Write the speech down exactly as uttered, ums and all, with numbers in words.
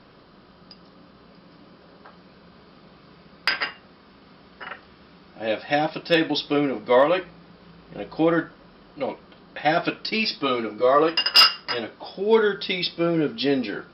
I have half a tablespoon of garlic and a quarter, no, half a teaspoon of garlic and a quarter teaspoon of ginger.